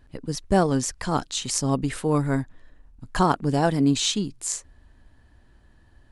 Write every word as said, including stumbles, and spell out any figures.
It was Bella's cot she saw before her, a cot without any sheets.